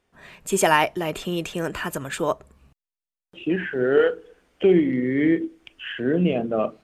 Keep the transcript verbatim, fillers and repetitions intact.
接下来来听一听他怎么说。其实对于十年的